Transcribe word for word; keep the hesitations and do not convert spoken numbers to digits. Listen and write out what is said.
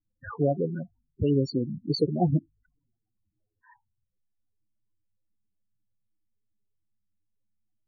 a jugar de más de su, de su hermano.